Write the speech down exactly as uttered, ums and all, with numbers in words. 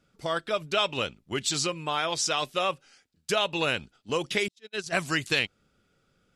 Park of Dublin, which is a mile south of Dublin. Location is everything.